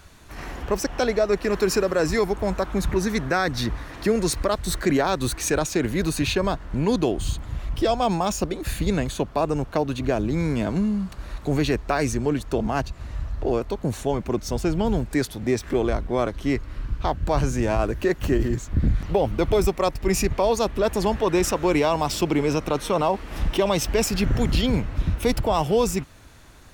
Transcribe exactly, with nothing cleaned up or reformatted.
Para você que está ligado aqui no Torcida Brasil, eu vou contar com exclusividade que um dos pratos criados que será servido se chama noodles, que é uma massa bem fina, ensopada no caldo de galinha, hum, com vegetais e molho de tomate. Pô, eu tô com fome, produção. Vocês mandam um texto desse para eu ler agora aqui? Rapaziada, que que é isso? Bom, depois do prato principal, os atletas vão poder saborear uma sobremesa tradicional, que é uma espécie de pudim feito com arroz e